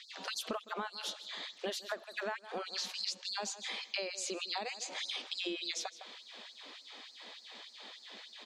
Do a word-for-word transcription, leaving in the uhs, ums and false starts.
dos programados nos recuerdan unas fiestas eh, similares y eso.